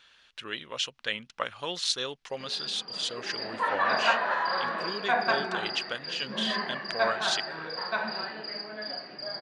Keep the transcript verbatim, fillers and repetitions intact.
Victory was obtained by wholesale promises of social reforms, including old age pensions and poor sick leave.